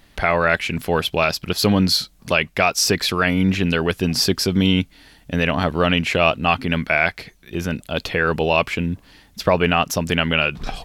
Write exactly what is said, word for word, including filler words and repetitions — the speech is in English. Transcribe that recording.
power action force blast. But if someone's like got six range and they're within six of me and they don't have running shot, knocking them back isn't a terrible option. It's probably not something I'm going to